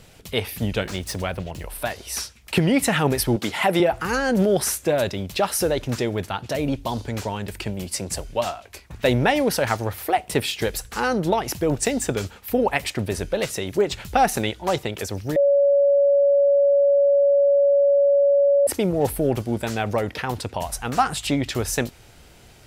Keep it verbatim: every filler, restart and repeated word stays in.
if you don't need to wear them on your face. Commuter helmets will be heavier and more sturdy just so they can deal with that daily bump and grind of commuting to work. They may also have reflective strips and lights built into them for extra visibility, which personally I think is a really to be more affordable than their road counterparts, and that's due to a simple